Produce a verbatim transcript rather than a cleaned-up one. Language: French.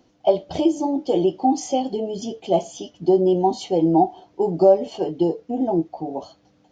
Elle présente les concerts de musique classique donnés mensuellement au golf de Hulencourt.